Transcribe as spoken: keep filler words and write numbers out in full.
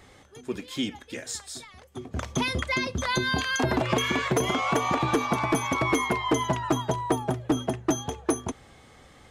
for the keep guests.